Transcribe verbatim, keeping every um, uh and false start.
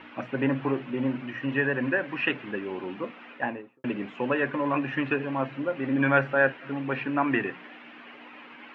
Aslında benim benim düşüncelerim de bu şekilde yoğruldu. Yani şöyle diyeyim, sola yakın olan düşüncelerim aslında benim üniversite hayatımın başından beri